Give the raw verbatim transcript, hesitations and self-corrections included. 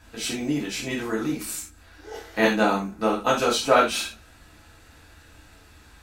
that she needed. She needed relief. And um, the unjust judge